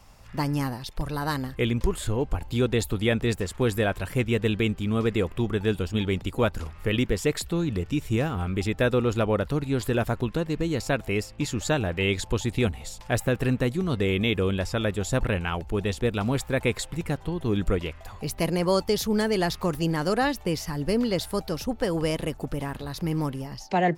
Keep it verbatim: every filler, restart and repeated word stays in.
dañadas por la Dana. El impulso partió de estudiantes después de la tragedia del veintinueve de octubre del dos mil veinticuatro. Felipe sexto y Leticia han visitado los laboratorios de la Facultad de Bellas Artes y su sala de exposiciones. Hasta el treinta y uno de enero en la sala Josep Renau puedes ver la muestra que explica todo el proyecto. Esther Nebot es una de las coordinadoras de Salvem les Fotos U P V Recuperar las Memorias. Para el